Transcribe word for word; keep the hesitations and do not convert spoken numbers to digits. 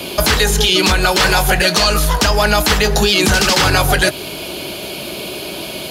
For the scheme and no one for the golf, no one for the queens and no one for the